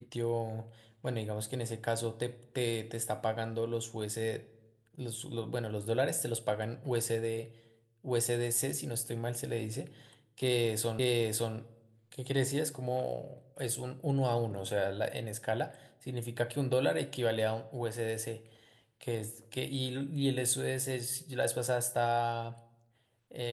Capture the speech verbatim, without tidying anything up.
sitio, bueno, digamos que en ese caso te, te, te está pagando los U S D, los, los- bueno, los dólares te los pagan U S D, U S D C, si no estoy mal se le dice, que son, que son, ¿qué quiere decir? Es como, es un uno a uno, o sea, la- en escala, significa que un dólar equivale a un U S D C, que es, que, y, y el U S D C, es- yo la vez pasada está